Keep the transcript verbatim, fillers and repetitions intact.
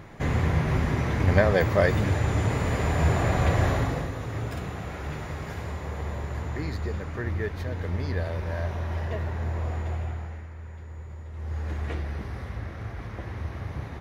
And now they're fighting. The bee's getting a pretty good chunk of meat out of that.